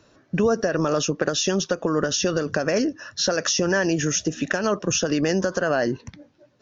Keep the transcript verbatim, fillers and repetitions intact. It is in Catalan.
Dur a terme les operacions de coloració del cabell, seleccionant i justificant el procediment de treball.